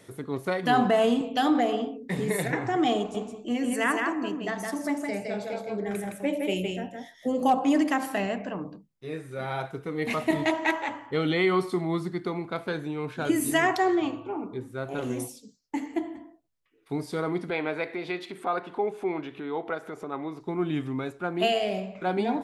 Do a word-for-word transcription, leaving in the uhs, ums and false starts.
Você consegue? Também, também, exatamente, exatamente, dá super certo, eu acho que é a combinação perfeita, com um copinho de café, pronto. Exato, eu também faço isso. Eu leio, ouço música e tomo um cafezinho, um chazinho. Exatamente, pronto. Exatamente. É isso. Funciona muito bem, mas é que tem gente que fala que confunde, que ou presta atenção na música ou no livro, mas para mim, é, para mim